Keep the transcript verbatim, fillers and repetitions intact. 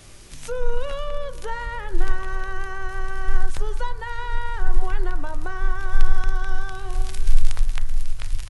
Susana, Susana, mwana mama.